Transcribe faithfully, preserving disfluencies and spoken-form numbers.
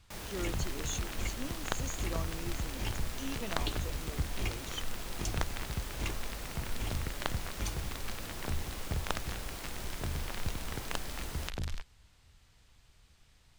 security issues, he insisted on using it even after inoculation.